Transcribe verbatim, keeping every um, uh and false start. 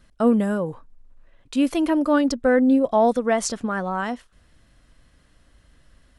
Oh no. Do you think I'm going to burden you all the rest of my life?